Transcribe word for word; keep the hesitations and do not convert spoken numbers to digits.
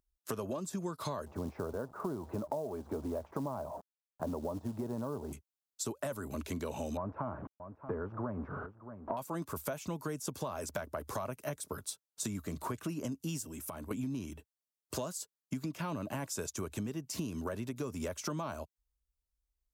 For the ones who work hard to ensure their crew can always go the extra mile, and the ones who get in early so everyone can go home on time, on time. There's Grainger, offering professional-grade supplies backed by product experts so you can quickly and easily find what you need. Plus, you can count on access to a committed team ready to go the extra mile